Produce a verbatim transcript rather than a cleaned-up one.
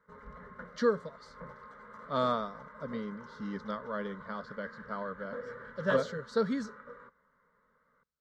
True or false? Uh, I mean, he is not writing House of X and Power of X. That's but, true. So he's